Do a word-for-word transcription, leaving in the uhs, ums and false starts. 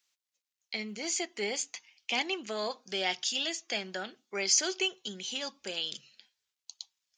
Endocyst can involve the Achilles tendon, resulting in heel pain.